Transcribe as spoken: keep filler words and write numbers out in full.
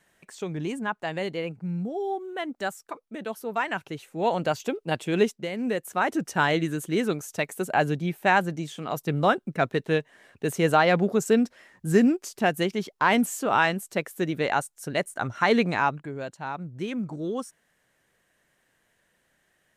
schon gelesen habt, dann werdet ihr denken, Moment, das kommt mir doch so weihnachtlich vor. Und das stimmt natürlich, denn der zweite Teil dieses Lesungstextes, also die Verse, die schon aus dem neunten Kapitel des Jesaja-Buches sind, sind tatsächlich eins zu eins Texte, die wir erst zuletzt am Heiligen Abend gehört haben, dem großen